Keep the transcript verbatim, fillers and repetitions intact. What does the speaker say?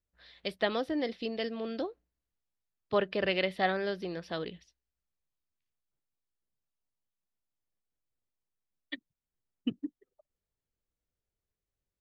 Estamos en el fin del mundo porque regresaron los dinosaurios.